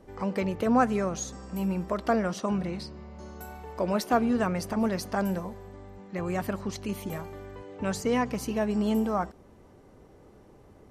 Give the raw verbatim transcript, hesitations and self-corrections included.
Aunque ni temo a Dios ni me importan los hombres, como esta viuda me está molestando, le voy a hacer justicia, no sea que siga viniendo a